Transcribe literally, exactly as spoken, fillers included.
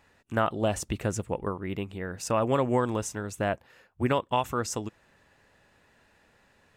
not less because of what we're reading here. So I want to warn listeners that we don't offer a solution.